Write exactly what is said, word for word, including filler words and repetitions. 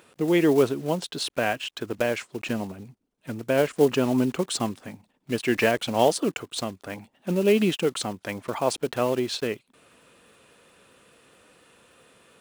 The waiter was at once dispatched to the bashful gentleman, and the bashful gentleman took something. Mister Jackson also took something, and the ladies took something for hospitality's sake.